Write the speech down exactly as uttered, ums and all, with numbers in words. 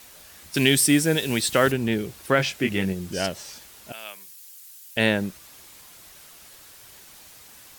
It's a new season, and we start anew, fresh beginnings. Yes. Um, and